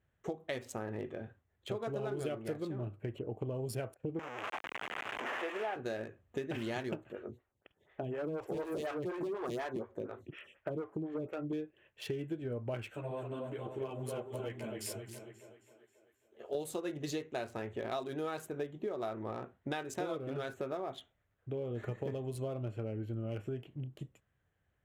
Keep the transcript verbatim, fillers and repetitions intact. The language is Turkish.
çok efsaneydi. Çok okula hatırlamıyorum gerçi. Yaptırdın mı? Peki okula havuz yaptırdın mı? Dediler de dedim yer yok dedim. Yani yer yaptırdım ama yer yok dedim. Her okulun zaten bir şeyidir ya, başkan olandan bir okula havuz yapma beklentisi. Olsa da gidecekler sanki. Al üniversitede gidiyorlar mı? Neredeyse var, üniversitede var. Doğru. Kapalı havuz var mesela biz üniversitede. Git,